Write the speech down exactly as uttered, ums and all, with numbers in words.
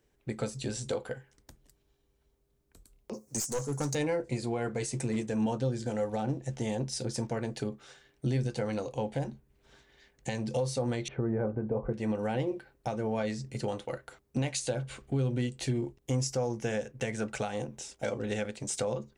because it uses Docker. This Docker container is where basically the model is going to run at the end. So it's important to leave the terminal open and also make sure you have the Docker daemon running. Otherwise, it won't work. Next step will be to install the DexUp client. I already have it installed.